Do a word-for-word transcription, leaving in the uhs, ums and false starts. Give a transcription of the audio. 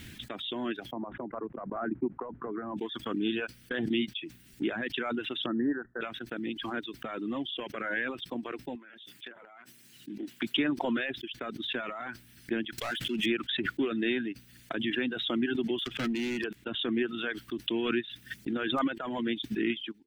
estações, a formação para o trabalho que o próprio programa Bolsa Família permite. E a retirada dessas famílias será certamente um resultado não só para elas, como para o comércio do Ceará. O pequeno comércio do estado do Ceará, grande parte do dinheiro que circula nele advém das famílias do Bolsa Família, das famílias dos agricultores, e nós lamentavelmente desde